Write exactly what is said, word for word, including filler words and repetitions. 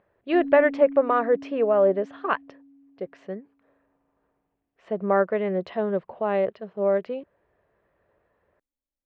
"You had better take Mamma her tea while it is hot, Dixon," said Margaret in a tone of quiet authority.